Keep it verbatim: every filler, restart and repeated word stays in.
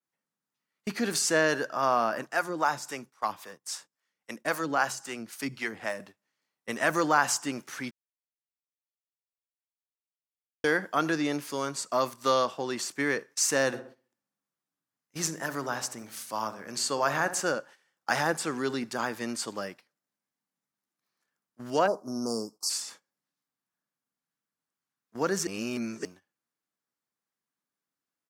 He could have said uh, an everlasting prophet, an everlasting figurehead, an everlasting preacher. Under the influence of the Holy Spirit, said he's an everlasting Father. And so I had to, I had to really dive into like, what makes, what does it mean